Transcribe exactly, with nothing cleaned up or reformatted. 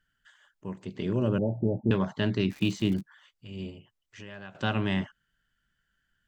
porque te digo la verdad que ha sido bastante difícil eh, readaptarme